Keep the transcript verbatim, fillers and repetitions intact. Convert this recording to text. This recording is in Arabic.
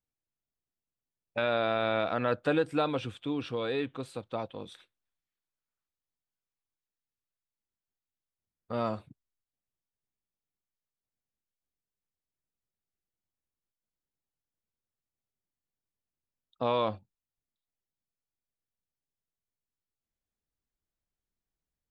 آه انا التالت لا ما شفتوش، هو ايه القصة بتاعته اصلا؟ اه. اه.